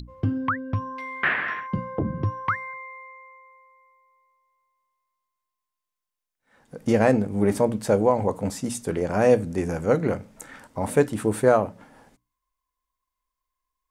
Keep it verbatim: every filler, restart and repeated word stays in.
Irène, vous voulez sans doute savoir en quoi consistent les rêves des aveugles. En fait, il faut faire